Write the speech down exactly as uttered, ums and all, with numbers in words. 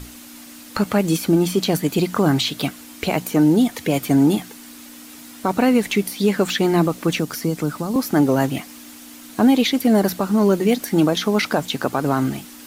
Попадись мне сейчас эти рекламщики. Пятен нет, пятен нет. Поправив чуть съехавший на бок пучок светлых волос на голове, она решительно распахнула дверцы небольшого шкафчика под ванной